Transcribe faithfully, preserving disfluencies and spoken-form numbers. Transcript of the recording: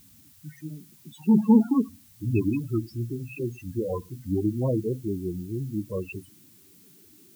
就是一点零和出生消息就artık yorumlarla programımızın bir parçası.